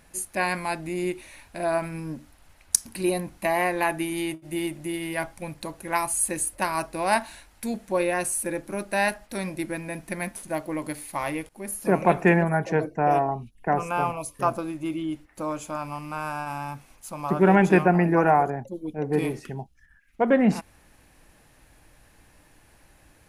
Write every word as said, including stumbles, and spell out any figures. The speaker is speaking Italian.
sistema di ehm, clientela, di, di- di, appunto classe, stato, eh, tu puoi essere protetto indipendentemente da quello che fai e questo Se non è appartieni a una giusto perché certa non è casta, uno sì. stato di diritto, cioè non è, insomma, la legge Sicuramente è da non è uguale per migliorare, è tutti. verissimo. Va benissimo.